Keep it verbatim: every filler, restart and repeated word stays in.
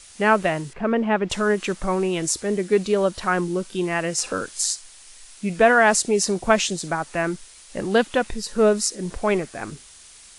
Now then, come and have a turn at your pony and spend a good deal of time looking at his hurts. You'd better ask me some questions about them, and lift up his hooves and point at them.